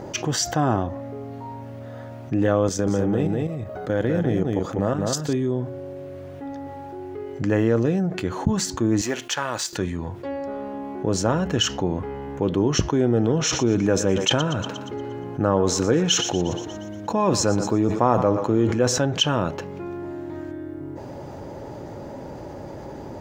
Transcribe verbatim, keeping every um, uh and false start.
Устав для озимини периною пухнастою, для ялинки хусткою зірчастою, у затишку подушкою-минушкою для зайчат, на узвишку ковзанкою-падалкою для санчат.